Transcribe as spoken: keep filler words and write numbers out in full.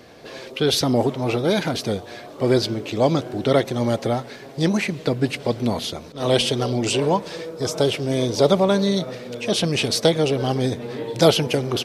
Przecież samochód może dojechać te, powiedzmy, kilometr, półtora kilometra. Nie musi to być pod nosem. Ale jeszcze nam ulżyło. Jesteśmy zadowoleni. Cieszymy się z tego, że mamy w dalszym ciągu